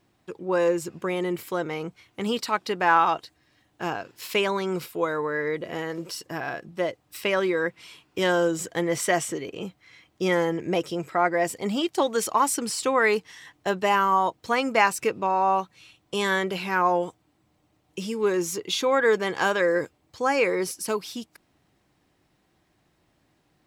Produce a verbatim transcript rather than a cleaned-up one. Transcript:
was Brandon Fleming, and he talked about uh, failing forward and uh, that failure is a necessity in making progress. And he told this awesome story about playing basketball and how he was shorter than other players, so he